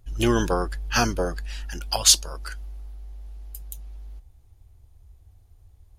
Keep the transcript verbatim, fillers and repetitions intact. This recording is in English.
Nuremberg, Hamburg and Augsburg.